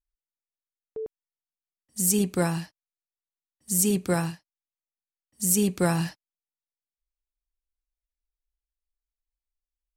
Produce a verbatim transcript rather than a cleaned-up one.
zebra, zebra, zebra.